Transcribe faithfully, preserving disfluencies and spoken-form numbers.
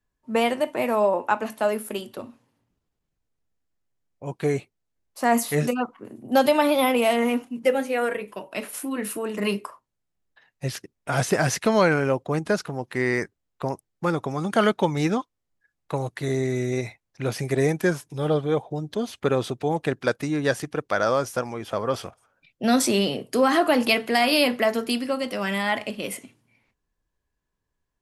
Verde, pero aplastado y frito. Ok. O sea, es Es, de- no te imaginarías, es demasiado rico. Es full, full rico. es, así, así como me lo cuentas, como que, como- bueno, como nunca lo he comido, como que los ingredientes no los veo juntos, pero supongo que el platillo ya así preparado va a estar muy sabroso. No, sí, tú vas a cualquier playa y el plato típico que te van a dar es ese.